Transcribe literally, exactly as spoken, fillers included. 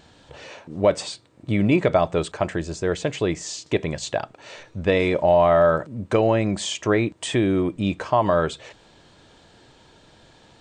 What's unique about those countries is they're essentially skipping a step. They are going straight to e-commerce.